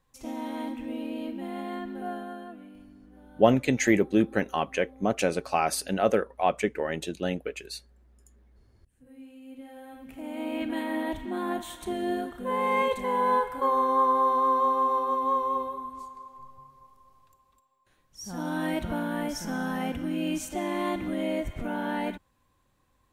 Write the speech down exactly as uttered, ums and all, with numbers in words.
One can treat a blueprint object much as a class in other object-oriented languages. Freedom came at much too great a cost. Side by side we stand with pride.